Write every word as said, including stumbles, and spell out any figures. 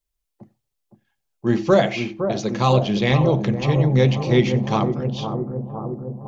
Refresh is the college's annual continuing education conference.